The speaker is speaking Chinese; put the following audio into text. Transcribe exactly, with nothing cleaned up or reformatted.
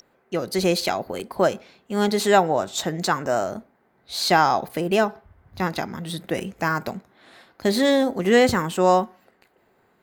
有这些小回馈，因为这是让我成长的小肥料，这样讲嘛，就是对大家懂。可是我就在想说，